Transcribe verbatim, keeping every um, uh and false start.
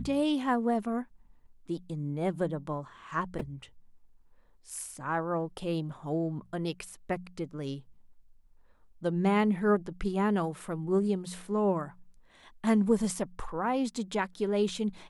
day, however, the inevitable happened. Cyril came home unexpectedly. The man heard the piano from William's floor, and with a surprised ejaculation